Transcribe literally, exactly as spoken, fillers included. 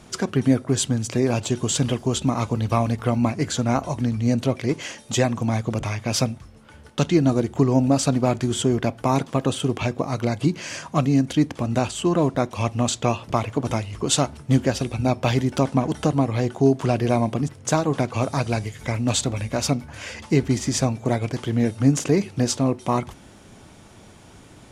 यसका प्रिमियर क्रिसमेन्सले राज्यको सेन्ट्रल कोस्टमा आगो निभाउने क्रममा एकजना अग्नि नियन्त्रकले ज्यान गुमाएको बताएका छन्। तटीय नगरी कुलोङमा शनिबार दिउँसो एउटा पार्कबाट सुरु भएको आगलागी अनियन्त्रित भन्दा सोह्रवटा घर नष्ट पारेको बताइएको छ। न्युक्यासल भन्दा बाहिरी तटमा उत्तरमा रहेको बुलाडेरामा पनि चारवटा घर आग लागेका कारण नष्ट बनेका छन्। एबिसीसँग कुरा गर्दै प्रिमियर मिन्सले नेसनल पार्क